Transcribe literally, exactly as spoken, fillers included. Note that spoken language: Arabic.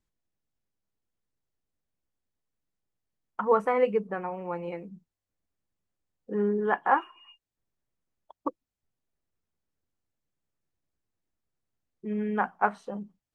هو سهل جدا عموما يعني. لا. لا، افشل.